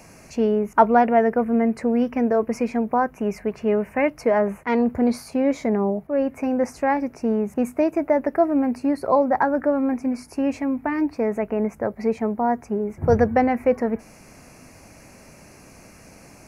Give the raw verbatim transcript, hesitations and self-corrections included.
Cheese applied by the government to weaken the opposition parties, which he referred to as unconstitutional. Rating the strategies, he stated that the government used all the other government institution branches against the opposition parties for the benefit of its